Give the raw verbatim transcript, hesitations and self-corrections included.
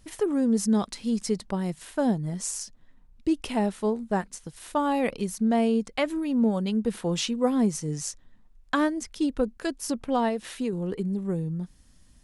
If the room is not heated by a furnace, be careful that the fire is made every morning before she rises, and keep a good supply of fuel in the room.